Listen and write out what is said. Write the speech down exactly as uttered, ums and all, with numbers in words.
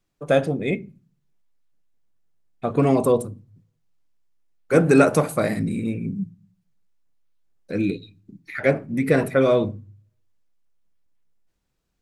بتاعتهم ايه؟ هكون مطاطا. بجد لا تحفة يعني. ال- الحاجات دي كانت حلوة أوي.